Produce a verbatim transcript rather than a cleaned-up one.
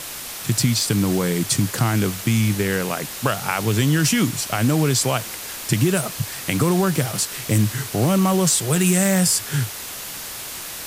to teach them the way to kind of be there like, bruh, I was in your shoes. I know what it's like to get up and go to workouts and run my little sweaty ass